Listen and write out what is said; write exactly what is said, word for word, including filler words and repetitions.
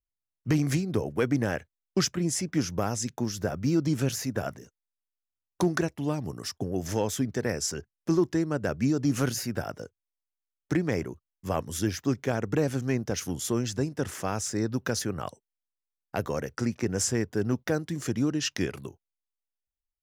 Bem-vindo ao webinar Os Princípios Básicos da Biodiversidade. Congratulamo-nos com o vosso interesse pelo tema da biodiversidade. Primeiro, vamos explicar brevemente as funções da interface educacional. Agora clique na seta no canto inferior esquerdo.